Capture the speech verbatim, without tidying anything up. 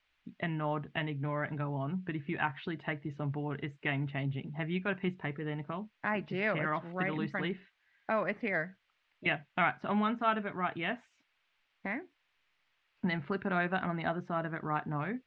and nod and ignore it and go on. But if you actually take this on board, it's game changing. Have you got a piece of paper there, Nicole? I do. Just tear it's off right with a loose front... leaf. Oh, it's here. Yeah. All right. So on one side of it, write yes. Okay. And then flip it over, and on the other side of it, write no.